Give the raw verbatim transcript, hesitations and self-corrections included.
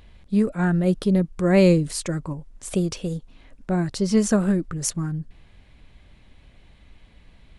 "You are making a brave struggle," said he, "but it is a hopeless one."